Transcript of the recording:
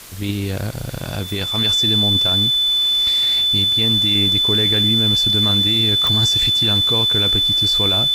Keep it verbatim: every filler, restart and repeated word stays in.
avait, euh, avait renversé des montagnes. Et bien des, des collègues à lui même se demandaient comment se fait-il encore que la petite soit là.